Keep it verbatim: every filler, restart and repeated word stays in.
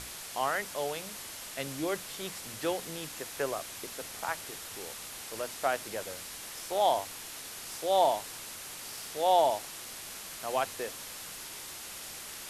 aren't Oing, and your cheeks don't need to fill up. It's a practice tool. So let's try it together. Slaw, slaw, slaw. Now watch this.